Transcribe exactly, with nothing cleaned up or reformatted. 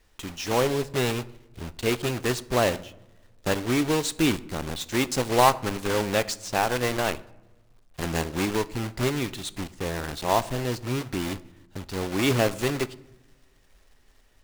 to join with me in taking this pledge that we will speak on the streets of Lockmanville next Saturday night, and that we will continue to speak there as often as need be until we have vindicated